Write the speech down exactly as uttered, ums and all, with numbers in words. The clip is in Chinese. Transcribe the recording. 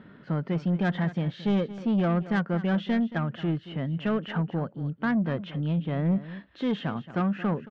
所最新调查显示，汽油价格飙升导致全州超过一半的成年人至少遭受